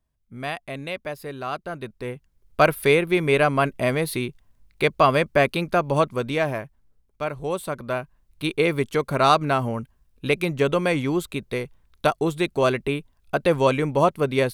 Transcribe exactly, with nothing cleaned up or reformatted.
ਮੈਂ ਇੰਨੇ ਪੈਸੇ ਲਾ ਤਾਂ ਦਿੱਤੇ ਪਰ ਫਿਰ ਵੀ ਮੇਰਾ ਮਨ ਐਵੇਂ ਸੀ ਕਿ ਭਾਵੇਂ ਪੈਕਿੰਗ ਤਾਂ ਬਹੁਤ ਵਧੀਆ ਹੈ ਪਰ ਹੋ ਸਕਦਾ ਕਿ ਇਹ ਵਿੱਚੋਂ ਖਰਾਬ ਨਾ ਹੋਣ ਲੇਕਿਨ ਜਦੋਂ ਮੈਂ ਯੂਜ਼ ਕੀਤੇ ਤਾਂ ਉਸ ਦੀ ਕੁਆਲਿਟੀ ਅਤੇ ਵੋਲੀਅਮ ਬਹੁਤ ਵਧੀਆ ਸੀ।